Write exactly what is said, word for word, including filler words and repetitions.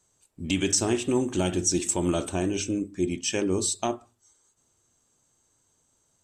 Die Bezeichnung leitet sich vom lateinischen "pedicellus" ab.